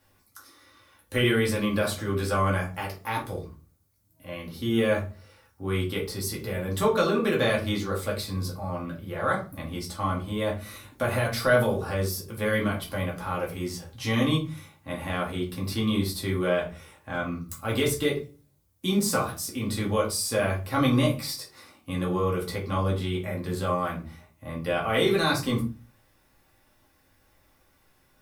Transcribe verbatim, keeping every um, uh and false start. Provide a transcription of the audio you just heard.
Peter is an industrial designer at Apple, and here we get to sit down and talk a little bit about his reflections on Yarra and his time here, but how travel has very much been a part of his journey and how he continues to, uh, um, I guess, get insights into what's uh, coming next in the world of technology and design. And uh, I even asked him